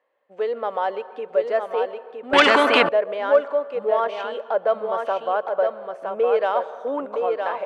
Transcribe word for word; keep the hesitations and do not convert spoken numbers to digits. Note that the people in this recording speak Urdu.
ول ممالک کی وجہ سے ملکوں کے درمیان معاشی عدم مساوات پر میرا خون کھولتا ہے۔